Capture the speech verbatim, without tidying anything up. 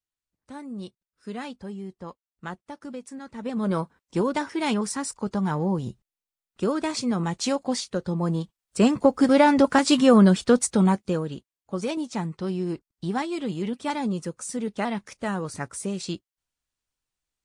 単にフライというと全く別の食べ物、行田フライを指すことが多い。行田市の町おこしとともに全国ブランド化事業の一つとなっており、小銭ちゃんといういわゆるゆるキャラに属するキャラクターを作成し、